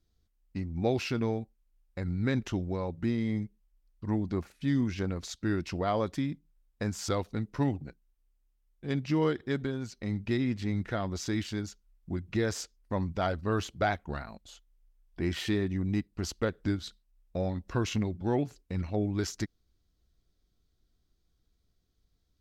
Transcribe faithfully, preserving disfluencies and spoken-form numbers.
emotional, and mental well-being through the fusion of spirituality and self-improvement. Enjoy Ibn's engaging conversations with guests from diverse backgrounds. They share unique perspectives on personal growth and holistic